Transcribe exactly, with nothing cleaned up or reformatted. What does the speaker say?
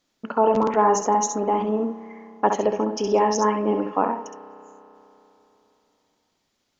کارمان را از دست می‌دهیم و تلفن دیگر زنگ نمی‌خورد.